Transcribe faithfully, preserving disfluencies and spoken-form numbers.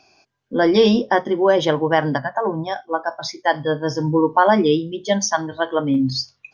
La llei atribueix al Govern de Catalunya la capacitat de desenvolupar la llei mitjançant reglaments.